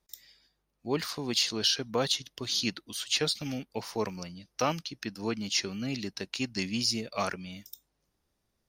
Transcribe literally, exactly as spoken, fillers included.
Вольфович лише бачить похід у сучасному оформленні: танки, підводні човни, літаки, дивізії, армії.